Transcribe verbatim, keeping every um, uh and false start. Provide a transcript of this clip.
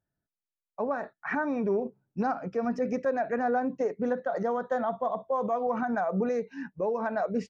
Awak hang tu nak ke macam kita nak kena lantik pi letak jawatan apa-apa baru hang nak boleh baru hang nak habis